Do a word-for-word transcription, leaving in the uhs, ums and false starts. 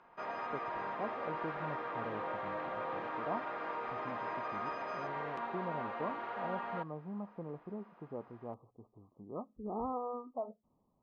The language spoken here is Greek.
Και καταρχάς, ελπίζω να σας αρέσει την φορά. Σήμερα λοιπόν έχουμε μαζί μας την Ελευθερία και τη Ζώτα. Γεια σας και στους δύο. Γεια.